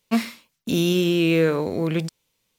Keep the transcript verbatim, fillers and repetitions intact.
И у людей